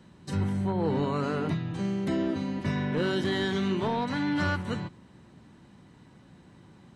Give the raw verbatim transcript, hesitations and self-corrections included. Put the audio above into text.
before. 'Cause in a moment of